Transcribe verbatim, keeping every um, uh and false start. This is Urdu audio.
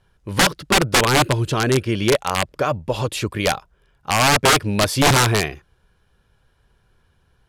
وقت پر دوائیں پہنچانے کے لیے آپ کا بہت شکریہ۔ آپ ایک مسیحا ہیں۔